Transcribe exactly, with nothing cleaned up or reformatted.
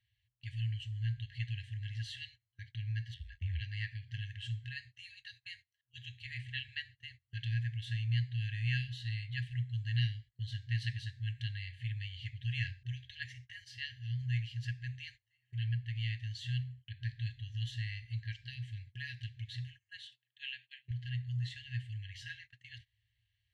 que fueron en su momento objeto de la formalización. Actualmente sometido a la medida cautelar de prisión preventiva y también otros que finalmente, a través de procedimientos abreviados, eh, ya fueron condenados con sentencias que se encuentran eh, firmes y ejecutoriadas. Producto de la existencia aún de diligencias pendientes, finalmente aquella detención respecto de estos doce encartados fue ampliada hasta el próximo lunes, por la cual no están en condiciones de formalizar la investigación.